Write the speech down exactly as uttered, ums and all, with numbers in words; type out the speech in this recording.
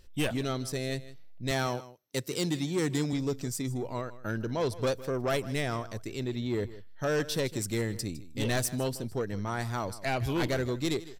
Yeah. You know what I'm saying? Now, at the end of the year, then we look and see who earned the most. But for right now, at the end of the year, her check is guaranteed. And that's most important in my house. Absolutely. I got to go get it.